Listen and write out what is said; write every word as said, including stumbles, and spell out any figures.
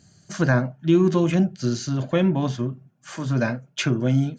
副堂刘作轩指使缓播处副处长邱文英